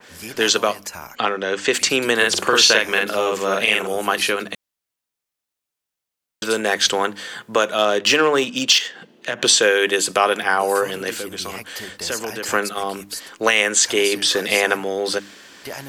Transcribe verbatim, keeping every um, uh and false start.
there's about, I don't know, fifteen minutes per segment of uh, animal. It might show an the next one, but uh, generally each episode is about an hour, and they focus on several different um, landscapes and animals. And